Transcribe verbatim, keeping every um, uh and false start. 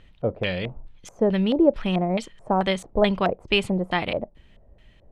Okay. So the media planners saw this blank white space and decided,